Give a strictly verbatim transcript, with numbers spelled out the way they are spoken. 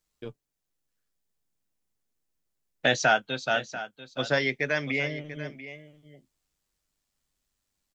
Exacto, exacto. Exacto, O sea, exacto. y es que O sea, y es también, que también